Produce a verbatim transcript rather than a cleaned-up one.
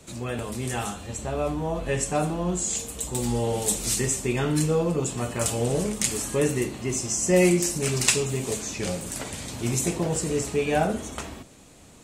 Bueno, mira, estábamos, estamos como despegando los macarrones después de dieciséis minutos de cocción. ¿Y viste cómo se despegan?